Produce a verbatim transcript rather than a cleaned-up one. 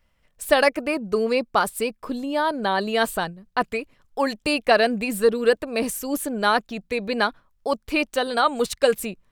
ਸੜਕ ਦੇ ਦੋਵੇਂ ਪਾਸੇ ਖੁੱਲ੍ਹੀਆਂ ਨਾਲੀਆਂ ਸਨ ਅਤੇ ਉਲਟੀ ਕਰਨ ਦੀ ਜ਼ਰੂਰਤ ਮਹਿਸੂਸ ਨਾ ਕੀਤੇ ਬਿਨਾਂ ਉੱਥੇ ਚੱਲਣਾ ਮੁਸ਼ਕਲ ਸੀ।